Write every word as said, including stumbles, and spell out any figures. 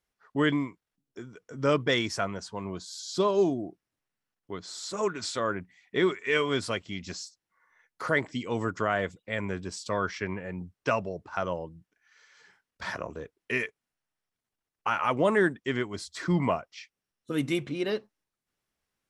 when the bass on this one was so was so distorted, it it was like you just crank the overdrive and the distortion and double pedaled pedaled it. It I, I wondered if it was too much. So they D P'd it?